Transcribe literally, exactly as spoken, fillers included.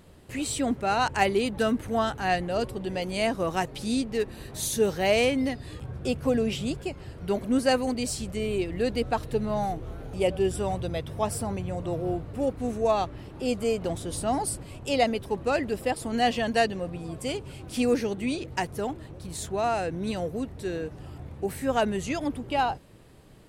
puissions pas aller d'un point à un autre de manière rapide, sereine, écologique. Donc nous avons décidé, le département, il y a deux ans, de mettre trois cents millions d'euros pour pouvoir aider dans ce sens, et la métropole de faire son agenda de mobilité qui aujourd'hui attend qu'il soit mis en route au fur et à mesure. En tout cas,